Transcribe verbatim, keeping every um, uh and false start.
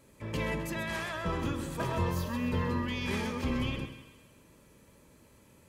Can't tell the false from the real.